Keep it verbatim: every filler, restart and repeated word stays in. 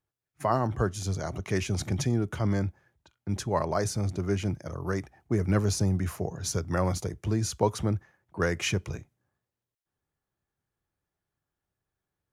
Firearm purchases applications continue to come in into our license division at a rate we have never seen before, said Maryland State Police spokesman Greg Shipley.